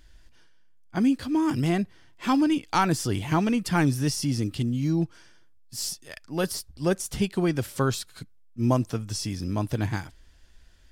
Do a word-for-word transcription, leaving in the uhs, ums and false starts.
I mean, come on, man. How many, honestly, how many times this season can you, let's, let's take away the first month of the season, month and a half.